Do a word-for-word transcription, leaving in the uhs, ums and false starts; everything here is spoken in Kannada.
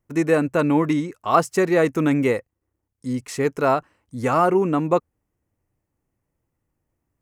ತೆರ್ದಿದೆ ಅಂತ ನೋಡಿ ಆಶ್ಚರ್ಯ ಆಯ್ತು ನಂಗೆ. ಈ ಕ್ಷೇತ್ರ ಯಾರೂ ನಂಬಕ್